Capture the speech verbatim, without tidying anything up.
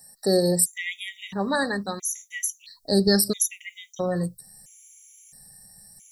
que es romana, entonces ellos no todo el